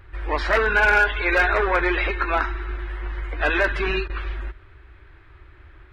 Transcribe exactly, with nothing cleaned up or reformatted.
وصلنا إلى أول الحكمة التي